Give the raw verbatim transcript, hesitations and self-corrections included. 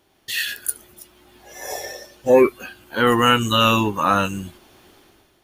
Everyone loves and